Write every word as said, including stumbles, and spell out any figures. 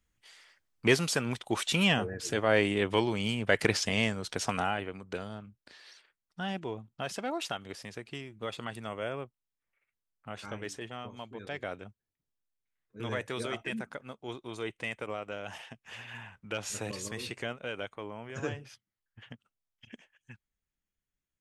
Mesmo sendo muito É curtinha, você verdade. vai evoluindo, vai crescendo, os personagens vai mudando. Ah, é boa. Acho que você vai gostar, amigo. Assim, você que gosta mais de novela, acho que talvez Ai, seja uma, uma gosto boa mesmo. pegada. Pois Não vai é, ter os eu até oitenta ca- no- os os oitenta lá da, das da séries Colômbia. mexicanas, é, da Colômbia, mas